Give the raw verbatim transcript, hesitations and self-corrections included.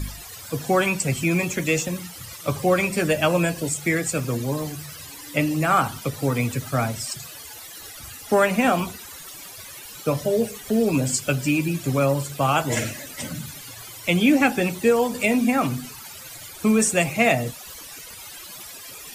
according to human tradition, according to the elemental spirits of the world, and not according to Christ. For in him, the whole fullness of deity dwells bodily, and you have been filled in him, who is the head